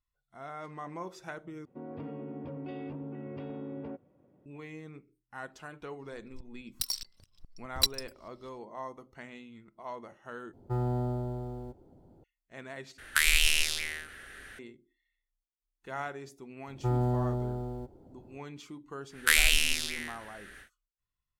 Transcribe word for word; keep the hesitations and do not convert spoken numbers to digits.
Uh, my most happiest when I turned over that new leaf. When I let go all the pain, all the hurt, and actually, God is the one true Father, the one true person that I needed in my life.